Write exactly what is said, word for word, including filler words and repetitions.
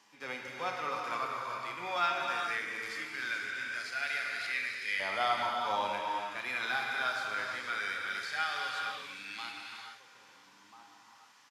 veinticuatro, los trabajos continúan desde el municipio en las distintas áreas. Recién este, hablábamos con Karina Lastra sobre el tema de desmalizados.